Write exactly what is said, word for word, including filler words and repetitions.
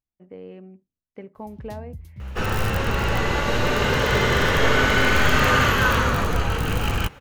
de, del cónclave.